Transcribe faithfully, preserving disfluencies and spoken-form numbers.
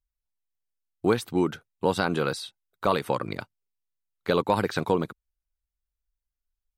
Westwood, Los Angeles, Kalifornia. Kello kahdeksan kolmekymmentä.